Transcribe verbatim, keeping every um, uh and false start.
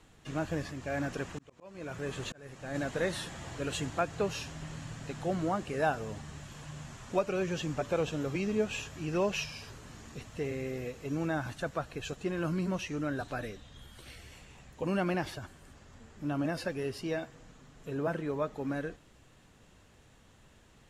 Imágenes en cadena tres punto com y en las redes sociales de Cadena tres de los impactos, de cómo han quedado. Cuatro de ellos impactaron en los vidrios y dos este, en unas chapas que sostienen los mismos y uno en la pared. Con una amenaza, una amenaza que decía: el barrio va a comer